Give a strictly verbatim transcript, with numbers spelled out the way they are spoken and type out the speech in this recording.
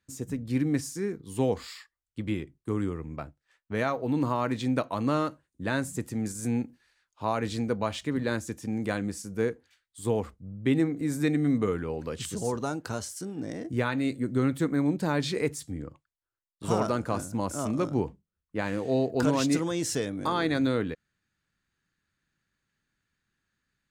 sete girmesi zor gibi görüyorum ben. Veya onun haricinde ana lens setimizin haricinde başka bir lens setinin gelmesi de zor. Benim izlenimim böyle oldu açıkçası. Zordan kastın ne? Yani görüntü yönetmeni bunu tercih etmiyor. Zordan ha, kastım ha, aslında ha. bu. Yani o onu karıştırmayı hani, sevmiyor. Aynen öyle.